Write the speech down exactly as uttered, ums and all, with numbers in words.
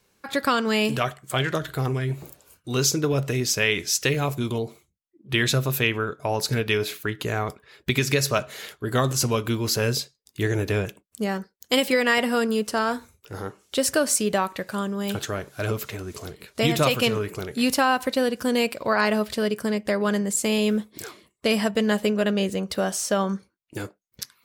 Doctor Conway. Doc, find your Doctor Conway. Listen to what they say. Stay off Google. Do yourself a favor. All it's going to do is freak you out. Because guess what? Regardless of what Google says, you're going to do it. Yeah. And if you're in Idaho and Utah, uh-huh. just go see Doctor Conway. That's right. Idaho Fertility Clinic. They Utah have taken Fertility Clinic. Utah Fertility Clinic or Idaho Fertility Clinic. They're one and the same. Yeah. They have been nothing but amazing to us. So, yeah.